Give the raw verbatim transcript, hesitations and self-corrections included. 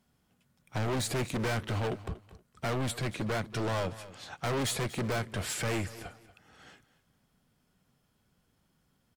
I always take you back to hope. I always take you back to love. I always take you back to faith.